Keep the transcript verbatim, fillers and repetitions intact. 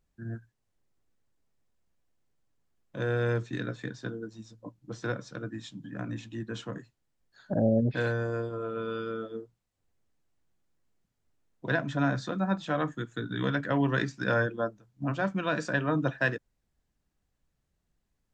آه في لا في أسئلة لذيذة برضه. بس لا، أسئلة دي ش- يعني شديدة شوية. ماشي. آه ولا مش أنا السؤال ده محدش يعرفه. في- يقول لك أول رئيس لأيرلندا، أنا مش عارف مين رئيس أيرلندا الحالي.